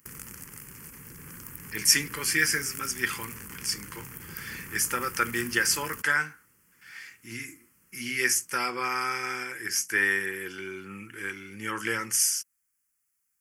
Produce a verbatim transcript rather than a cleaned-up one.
El cinco, sí, ese es más viejón, el cinco. Estaba también Yazorca y, y estaba este, el, el New Orleans